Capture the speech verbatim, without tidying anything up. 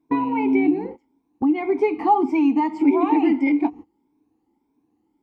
No, we didn't. We never did cozy. That's we right. We never did.